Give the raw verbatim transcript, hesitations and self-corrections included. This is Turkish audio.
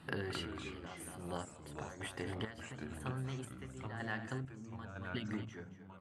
e, şey değil aslında. Müşterinin gerçekten insanın ne istediğiyle alakalı bir manipüle gücü.